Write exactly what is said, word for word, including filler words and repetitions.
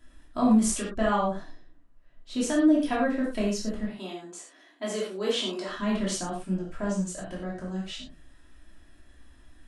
Oh, Mister Bell!" She suddenly covered her face with her hands, as if wishing to hide herself from the presence of the recollection.